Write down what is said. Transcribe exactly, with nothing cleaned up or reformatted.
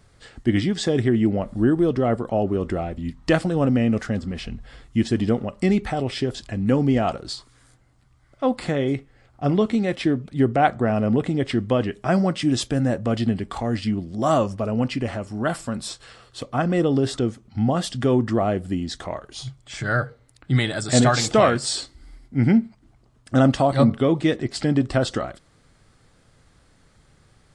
Because you've said here you want rear-wheel drive or all-wheel drive. You definitely want a manual transmission. You've said you don't want any paddle shifts and no Miatas. Okay, I'm looking at your, your background. I'm looking at your budget. I want you to spend that budget into cars you love, but I want you to have reference. So I made a list of must-go drive these cars. Sure. You mean as a and starting it starts, place? Mm-hmm. And I'm talking yep. go get extended test drive.